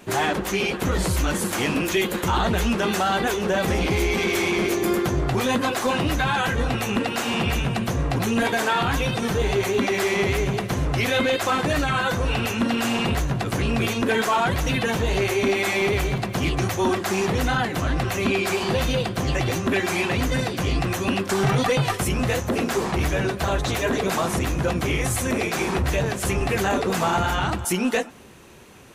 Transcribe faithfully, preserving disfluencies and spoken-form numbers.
Happy Christmas என்று ஆனந்தம் ஆனந்தமே உலகம் கொண்டாடும் உன்னத நாளிதுவே இரவே பகலாகும் விண்மீன்கள் வாழ்த்திடவே இதுபோல் திருநாள் மண்ணே இல்லையே இதயங்கள் இணைந்து எங்கும் துருவே சிங்கத்தின் கொடிகள் காட்சி அடையுமா சிங்கம் இயேசு இருக்க சிங்களாகுமா சிங்க